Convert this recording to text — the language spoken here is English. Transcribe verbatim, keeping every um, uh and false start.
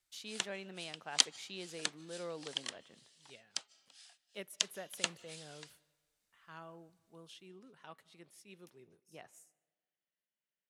She is joining the Mae Young Classic. She is a literal living legend. Yeah. It's it's that same thing of how will she lose? How can she conceivably lose? Yes.